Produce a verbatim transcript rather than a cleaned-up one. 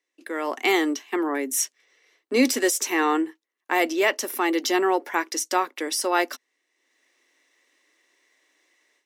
girl and hemorrhoids. New to this town, I had yet to find a general practice doctor, so I